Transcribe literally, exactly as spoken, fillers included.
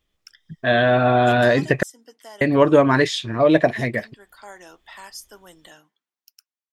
آه انت كان برضه معلش هقول لك على حاجه.